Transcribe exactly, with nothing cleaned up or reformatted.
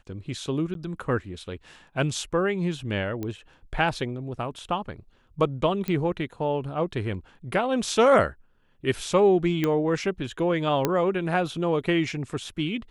them, he saluted them courteously, and spurring his mare was passing them without stopping. But Don Quixote called out to him, "Gallant sir, if so be your worship is going our road and has no occasion for speed,